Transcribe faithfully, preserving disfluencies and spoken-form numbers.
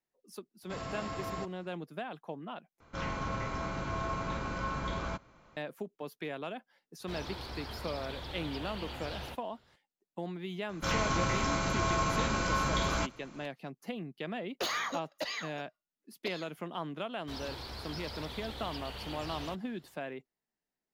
Så, så den diskussionen jag däremot välkomnar. Eh, fotbollsspelare som är viktigt för England och för F A. Om vi jämför, jag vet inte statistiken, men jag kan tänka mig att eh, spelare från andra länder som heter något helt annat, som har en annan hudfärg,